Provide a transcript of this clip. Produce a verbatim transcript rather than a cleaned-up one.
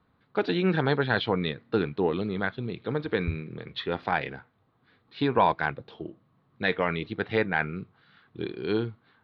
ก็จะยิ่งทำให้ประชาชนเนี่ยตื่นตัวเรื่องนี้มากขึ้นอีกก็มันจะเป็นเหมือนเชื้อไฟนะที่รอการปะทุในกรณีที่ประเทศนั้นหรือ